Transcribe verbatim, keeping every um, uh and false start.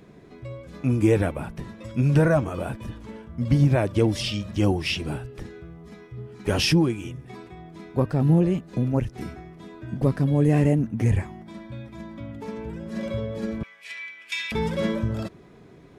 ngera bat, drama bat, bira jauzi jauzi bat. Kasu egin. Guacamole o muerte. Guacamolearen gerra.